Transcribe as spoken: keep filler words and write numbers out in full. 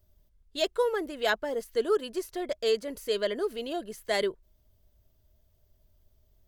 ఎక్కువ మంది వ్యాపారస్తులు రిజిస్టర్డ్ ఏజెంట్ సేవలను వినియోగిస్తారు.